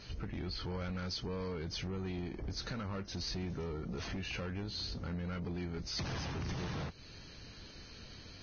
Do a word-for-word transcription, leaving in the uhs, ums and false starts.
It's pretty useful, and as well, it's really, it's kind of hard to see the, the fuse charges. I mean, I believe it's, it's physical.